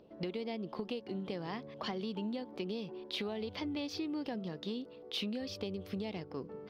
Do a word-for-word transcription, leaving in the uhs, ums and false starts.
노련한 고객 응대와 관리 능력 등의 주얼리 판매 실무 경력이 중요시되는 분야라고